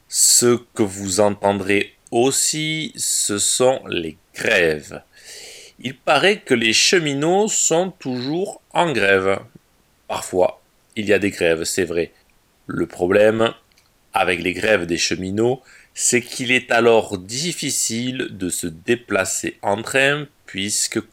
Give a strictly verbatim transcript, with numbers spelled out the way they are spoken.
Ce que vous entendrez aussi, ce sont les grèves. Il paraît que les cheminots sont toujours en grève. Parfois, il y a des grèves, c'est vrai. Le problème avec les grèves des cheminots, c'est qu'il est alors difficile de se déplacer en train puisque